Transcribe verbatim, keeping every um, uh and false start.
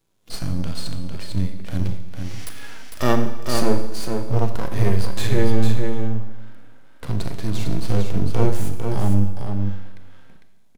sound dust, sound dust, sneak, penny, penny. Um, so, so what I've got here is two, two contact instruments, both, both um, um,